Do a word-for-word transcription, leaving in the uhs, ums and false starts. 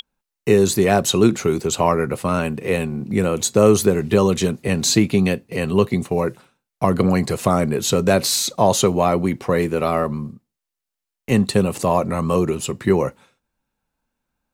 is the absolute truth is harder to find. And, you know, it's those that are diligent in seeking it and looking for it are going to find it. So that's also why we pray that our intent of thought and our motives are pure.